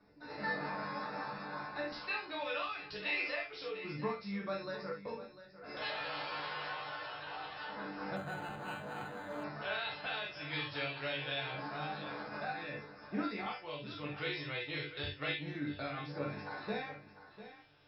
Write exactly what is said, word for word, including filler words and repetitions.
It's still going on. Today's episode is... was brought to you by the letter O. That's a good joke right there. Uh, that is. You know, the art world is going crazy right now. Uh, right now. Uh, I'm Scottish. That